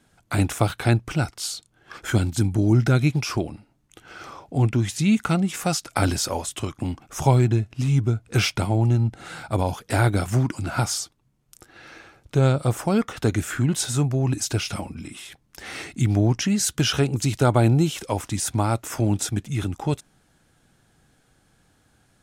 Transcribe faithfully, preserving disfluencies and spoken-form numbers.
einfach kein Platz, für ein Symbol dagegen schon. Und durch sie kann ich fast alles ausdrücken, Freude, Liebe, Erstaunen, aber auch Ärger, Wut und Hass. Der Erfolg der Gefühlssymbole ist erstaunlich. Emojis beschränken sich dabei nicht auf die Smartphones mit ihren Kurz